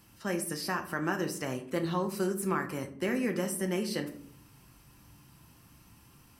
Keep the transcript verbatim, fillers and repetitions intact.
place to shop for Mother's Day than Whole Foods Market. They're your destination